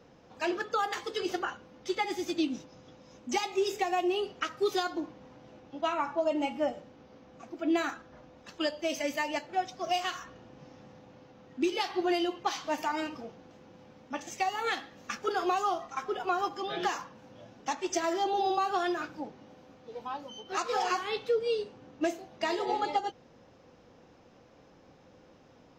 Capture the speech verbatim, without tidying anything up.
Kalau betul anak aku curi sebab kita ada C C T V. Jadi sekarang ni aku serabut. Engkau aku orang negara. Aku penat. Aku letih sehari-hari. Aku dah cukup rehat. Bila aku boleh lupa perasaan aku? Macam sekarang lah. Aku nak marah. Aku nak marah ke muka. Tapi cara mu memarah anak aku. Apa? Apa curi? Kalau mu betul-betul